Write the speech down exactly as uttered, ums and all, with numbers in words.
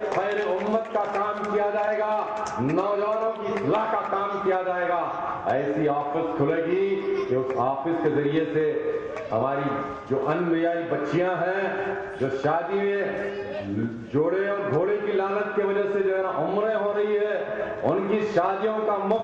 खैर उम्मत का काम किया जाएगा, नौजवानों की इस्लाह का काम किया जाएगा। ऐसी ऑफिस खुलेगी कि उस ऑफिस के जरिए से हमारी जो अनब्याई बच्चियां हैं, जो शादी में जोड़े और घोड़े की लालच की वजह से जो है ना उम्रें हो रही है, उनकी शादियों का